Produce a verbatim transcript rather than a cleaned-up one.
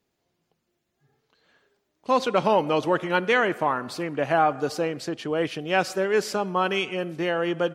Closer to home, those working on dairy farms seem to have the same situation. Yes, there is some money in dairy, but